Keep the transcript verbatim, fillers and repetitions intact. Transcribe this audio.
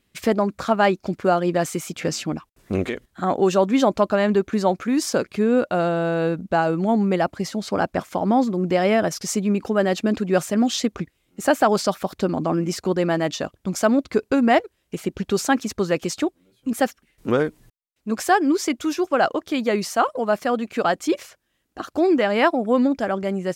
fait dans le travail qu'on peut arriver à ces situations-là. Okay. Hein, aujourd'hui, j'entends quand même de plus en plus que euh, bah, moi, on me met la pression sur la performance. Donc derrière, est-ce que c'est du micromanagement ou du harcèlement ? Je ne sais plus. Et ça, ça ressort fortement dans le discours des managers. Donc ça montre qu'eux-mêmes, et c'est plutôt sain qu'ils se posent la question, ils ne savent plus. Ouais. Donc ça, nous, c'est toujours, voilà, ok, il y a eu ça, on va faire du curatif. Par contre, derrière, on remonte à l'organisation